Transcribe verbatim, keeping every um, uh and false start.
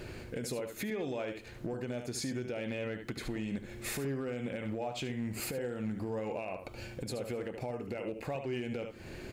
And so I feel like we're going to have to see the dynamic between Frieren and watching Farron grow up. And so I feel like a part of that will probably end up